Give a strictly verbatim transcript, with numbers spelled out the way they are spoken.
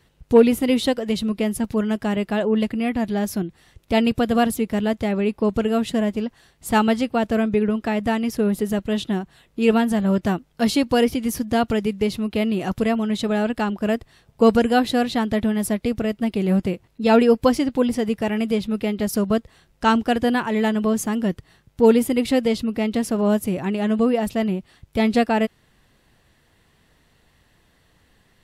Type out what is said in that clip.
Police निरीक्षक देशमुख यांचा पूर्ण कार्यकाळ उल्लेखनीय ठरला असून त्यांनी पदभार स्वीकारला त्यावेळी कोपरगाव शहरातील सामाजिक वातावरण बिघडून कायदा आणि सुव्यवस्थेचा प्रश्न निर्माण झाला होता। अशी परिस्थिती सुद्धा प्रदीप देशमुख यांनी अपुऱ्या मनुष्यबळावर काम करत कोपरगाव शहर शांत ठेवण्यासाठी प्रयत्न केले होते। यावेळी उपस्थित पोलीस अधिकाऱ्यांनी देशमुख यांच्यासोबत काम करताना आलेला अनुभव सांगत पोलीस निरीक्षक देशमुख यांच्या स्वभावाचे आणि अनुभवी असल्याने त्यांच्या कार्य